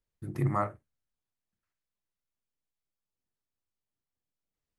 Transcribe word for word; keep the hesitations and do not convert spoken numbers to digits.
sentir mal.